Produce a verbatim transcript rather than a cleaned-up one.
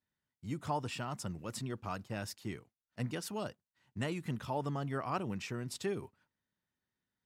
You call the shots on what's in your podcast queue. And guess what? Now you can call them on your auto insurance too.